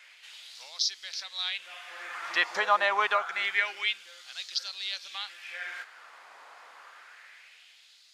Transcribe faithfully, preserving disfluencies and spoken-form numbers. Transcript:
Rossi bell ymlaen. Dipyn o newid o gnifio wyn yn y gystadleuaeth yma.